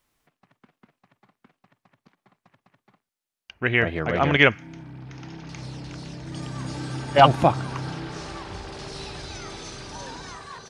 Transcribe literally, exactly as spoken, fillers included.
Right here. Right here right I, I'm here. gonna get him. Yeah. Oh fuck.